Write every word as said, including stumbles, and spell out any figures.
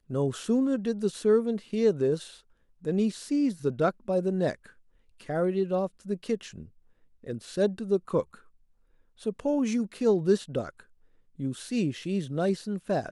No sooner did the servant hear this than he seized the duck by the neck, carried it off to the kitchen, and said to the cook, "Suppose you kill this duck. You see she's nice and fat.